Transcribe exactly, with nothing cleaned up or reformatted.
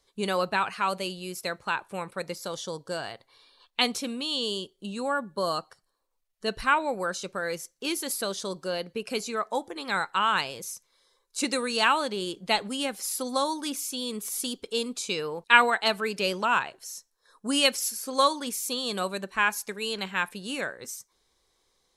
you know, about how they use their platform for the social good. And to me, your book, The Power Worshippers, is a social good because you're opening our eyes to the reality that we have slowly seen seep into our everyday lives. We have slowly seen over the past three and a half years